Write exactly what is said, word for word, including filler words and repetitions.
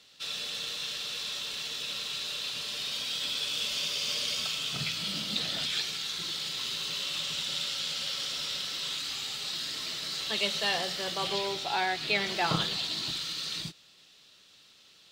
Like I said, the bubbles are here and gone.